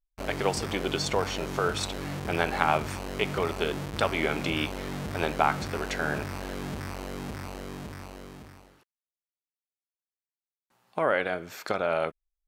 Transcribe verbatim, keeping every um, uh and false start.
I could also do the distortion first and then have it go to the W M D and then back to the return. Alright, I've got a